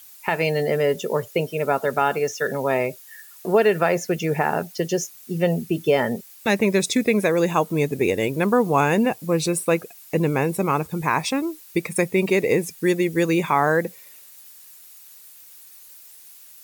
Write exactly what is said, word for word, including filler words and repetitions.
having an image or thinking about their body a certain way, what advice would you have to just even begin? I think there's two things that really helped me at the beginning. Number one was just like an immense amount of compassion, because I think it is really, really hard